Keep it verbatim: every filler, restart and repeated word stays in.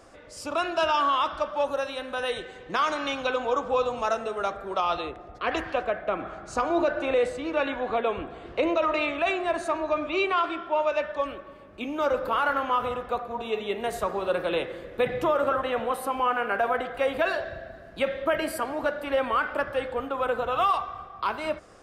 சிறந்ததாக ஆக்கப் போகிறது என்பதை நானும் நீங்களும் ஒருபோதும் மறந்துவிடக் கூடாது. அடுத்த கட்டம், சமூகத்திலே சீரழிவுகளும் எங்களுடைய இளைஞர் சமூகம் வீணாகி போவதற்கும் இன்னொரு காரணமாக இருக்கக்கூடியது என்ன சகோதரர்களே? பெற்றோர்களுடைய மோசமான நடவடிக்கைகள் எப்படி சமூகத்திலே மாற்றத்தை கொண்டு வருகிறதோ அதே